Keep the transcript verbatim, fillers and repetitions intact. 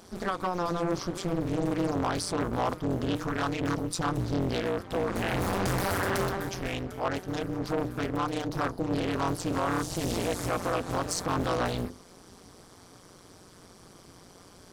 Ընտրական անորոշություն Գյումրիում այսօր Մարտուն Գրիգորյանի լռության հինգերորդ օրն է։ Չեն պարեկներն ուժով բերմանի ենթարկում երևանցի վարորդին երեք հրապարակված սկանդալային